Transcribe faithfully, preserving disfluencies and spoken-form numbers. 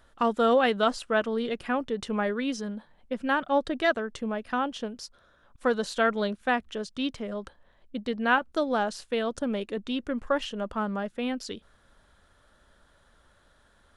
Although I thus readily accounted to my reason, if not altogether to my conscience, for the startling fact just detailed, it did not the less fail to make a deep impression upon my fancy.